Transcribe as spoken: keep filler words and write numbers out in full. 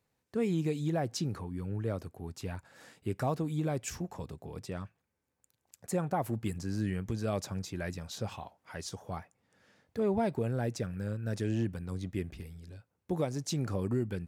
对于一个依赖进口原物料的国家，也高度依赖出口的国家，这样大幅贬值日元不知道长期来讲是好还是坏。对外国人来讲呢，那就是日本东西变便宜了，不管是进口日本